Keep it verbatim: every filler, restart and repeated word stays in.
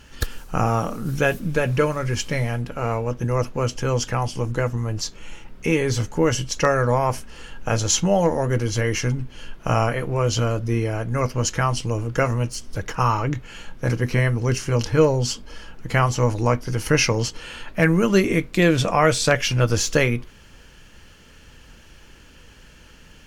uh, that that don't understand uh, what the Northwest Hills Council of Governments is. Of course, it started off as a smaller organization. Uh, it was uh, the uh, Northwest Council of Governments, the C O G. Then it became the Litchfield Hills Council of Elected Officials. And really, it gives our section of the state